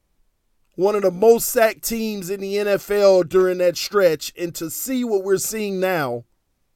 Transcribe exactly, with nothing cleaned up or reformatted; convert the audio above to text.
One of the most sacked teams in the N F L during that stretch. And to see what we're seeing now,